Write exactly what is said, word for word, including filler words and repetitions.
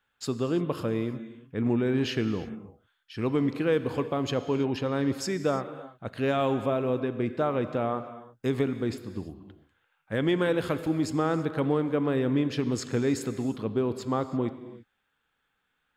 סודרים בחיים אל מול אלה שלא. שלא במקרה, בכל פעם שהפועל ירושלים הפסידה, הקריאה האהובה על אוהדי בית"ר הייתה אבל בהסתדרות. הימים האלה חלפו מזמן, וכמוהם גם הימים של מזכ"לי הסתדרות רבי עוצמה, כמו